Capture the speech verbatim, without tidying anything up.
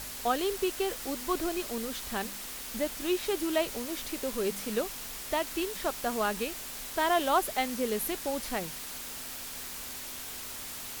অলিম্পিকের উদ্বোধনী অনুষ্ঠান, যা ত্রিশে জুলাই অনুষ্ঠিত হয়েছিল, তার তিন সপ্তাহ আগে তারা লস অ্যাঞ্জেলেসে পৌঁছায়।